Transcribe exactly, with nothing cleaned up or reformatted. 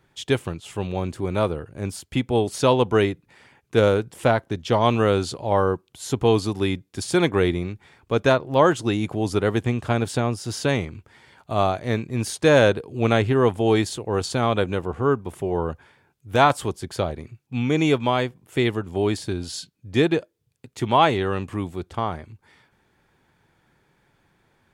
difference from one to another. And people celebrate the fact that genres are supposedly disintegrating, but that largely equals that everything kind of sounds the same. Uh, and instead, when I hear a voice or a sound I've never heard before, that's what's exciting. Many of my favorite voices did, to my ear, improve with time.